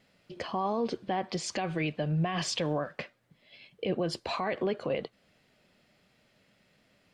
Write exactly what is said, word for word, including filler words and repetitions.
He called that discovery the masterwork. It was part liquid.